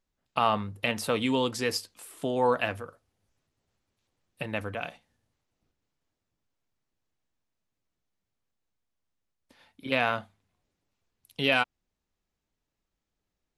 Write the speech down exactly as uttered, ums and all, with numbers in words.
Um, and so you will exist forever and never die. Yeah. Yeah.